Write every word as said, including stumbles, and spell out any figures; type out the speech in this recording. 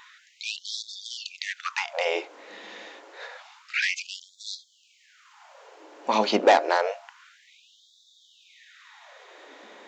ปกติดีว่าเขาคิดแบบนั้น